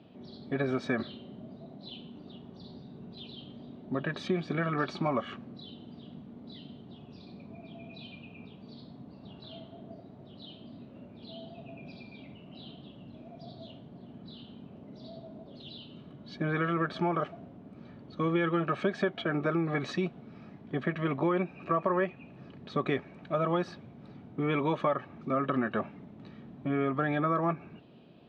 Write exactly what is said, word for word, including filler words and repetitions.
it is the same, but it seems a little bit smaller. Seems a little bit smaller. So we are going to fix it and then we'll see if it will go in proper way. It's okay. Otherwise we will go for the alternative. We will bring another one